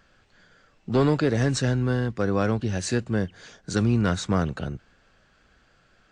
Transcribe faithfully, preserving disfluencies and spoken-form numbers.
दोनों के रहन सहन में, परिवारों की हैसियत में जमीन आसमान का।